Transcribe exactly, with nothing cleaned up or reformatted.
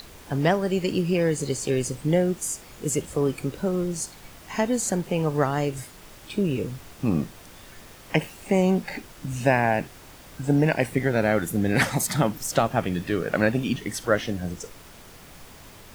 a melody that you hear? Is it a series of notes? Is it fully composed? How does something arrive to you? Hmm. I think that the minute I figure that out is the minute I'll stop stop having to do it. I mean, I think each expression has its